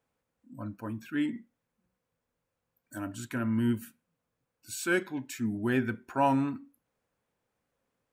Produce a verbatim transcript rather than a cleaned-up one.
one point three. And I'm just going to move the circle to where the prong